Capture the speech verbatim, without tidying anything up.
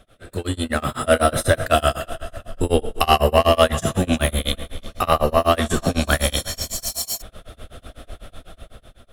कोई ना हरा सका, वो आवाज हूँ मैं, आवाज हूँ मैं।